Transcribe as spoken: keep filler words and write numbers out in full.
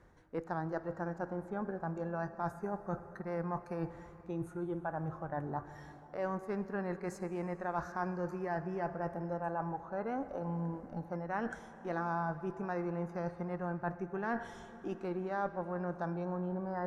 estaban ya prestando esta atención, pero también los espacios pues creemos que, que influyen para mejorarla. Es un centro en el que se viene trabajando día a día para atender a las mujeres en, en general y a las víctimas de violencia de género en particular, y quería pues bueno también unirme a